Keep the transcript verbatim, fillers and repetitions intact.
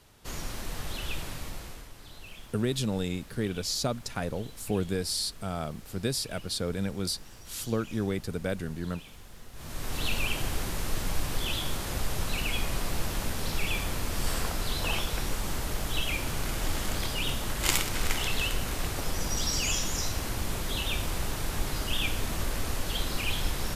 originally created a subtitle for this um, for this episode, and it was "Flirt Your Way to the Bedroom." Do you remember?